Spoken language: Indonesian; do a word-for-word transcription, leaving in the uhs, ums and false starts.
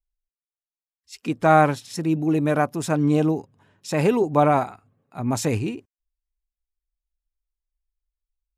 sekitar seribu lima ratusan nyelu sehelu bara Masehi.